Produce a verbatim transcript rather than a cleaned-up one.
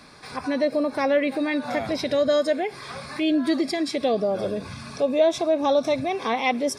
আপনাদের কোনো colour recommend থাকলে সেটাও দেওয়া যাবে, প্রিন্ট যদি চান সেটাও দেওয়া যাবে। তো ভিউয়ার সবাই ভালো থাকবেন। আর অ্যাড্রেস